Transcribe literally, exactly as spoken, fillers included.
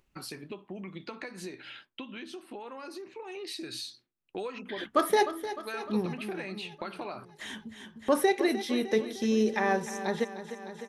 servidor público. Então, quer dizer, tudo isso foram as influências. Hoje, por exemplo, você, você é totalmente hum. diferente. Pode falar. Você acredita que as... as, as, as